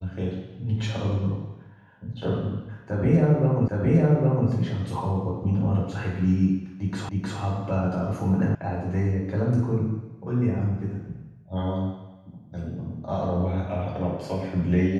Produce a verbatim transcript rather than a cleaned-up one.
خير. ان شاء الله. ان شاء الله. طب ايه يا عم بقى طب ايه يا عم بقى ما قلتليش عن صحابك؟ مين اقرب صاحب ليك ليك صح- ليك صحاب بقى تعرفهم من اعداديه، الكلام ده كله؟ قول لي يا عم كده. اه، الأقرب واحد أقرب صاحب ليا